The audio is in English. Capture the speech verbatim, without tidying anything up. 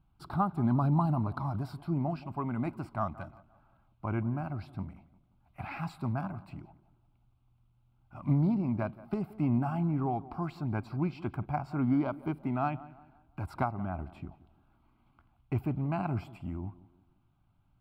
This content, in my mind, I'm like, God, this is too emotional for me to make this content. But it matters to me. It has to matter to you. Uh, meeting that fifty-nine-year-old person that's reached the capacity you have fifty-nine, that's got to matter to you. If it matters to you,